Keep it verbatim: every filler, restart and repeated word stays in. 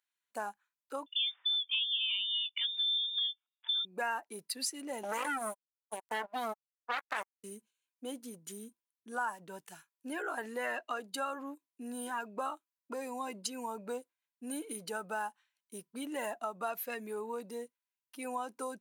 mẹ́ta tó gba ìtúsílẹ̀ lẹ́yìn nǹkan bíi wákàtí méjìdínláàádọ́ta. Nírọ̀lẹ́ Ọjọ́rú ni a gbọ́ pé wọ́n jí wọn gbé ní ìjọba ìbílẹ̀ Ọbáfẹ́mi Ọwọ́dé kí wọ́n tó